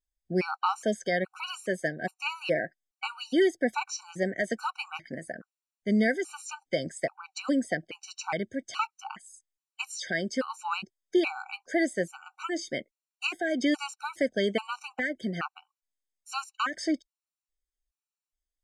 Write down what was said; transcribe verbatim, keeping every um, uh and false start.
We are also scared of criticism, of failure, and we use perfectionism as a coping mechanism. The nervous system thinks that we're doing something to try to protect us. It's trying to avoid fear and criticism and punishment. If I do this perfectly, then nothing bad can happen. So it's actually